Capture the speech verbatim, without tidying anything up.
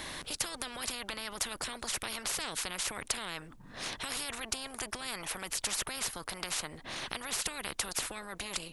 He told them what he had been able to accomplish by himself in a short time, how he had redeemed the glen from its disgraceful condition and restored it to its former beauty.